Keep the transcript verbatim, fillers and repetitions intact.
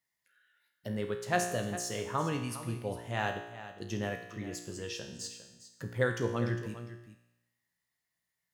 And they would test them and say how many of these people had the genetic predispositions compared to one hundred people.